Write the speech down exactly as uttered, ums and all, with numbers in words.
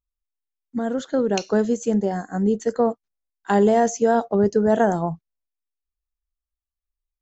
Marruskadura koefizientea handitzeko, aleazioa hobetu beharra dago.